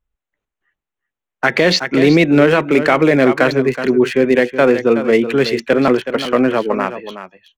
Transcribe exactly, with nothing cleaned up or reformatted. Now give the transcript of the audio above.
Aquest límit no és aplicable en el cas de distribució directa des del vehicle cisterna a les persones abonades.